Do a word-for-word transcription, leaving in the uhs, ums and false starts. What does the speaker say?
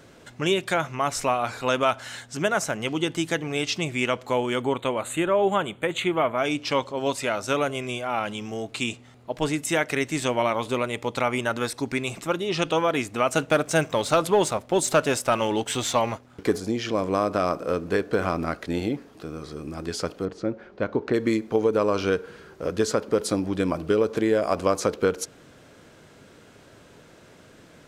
Mlieka, masla a chleba. Zmena sa nebude týkať mliečnych výrobkov, jogurtov a syrov, ani pečiva, vajíčok, ovocia a zeleniny a ani múky. Opozícia kritizovala rozdelenie potravín na dve skupiny. Tvrdí, že tovary s dvadsať percentnou sadzbou sa v podstate stanú luxusom. Keď znížila vláda dé pé há na knihy, teda na desať percent, to ako keby povedala, že desať percent bude mať beletria a dvadsať percent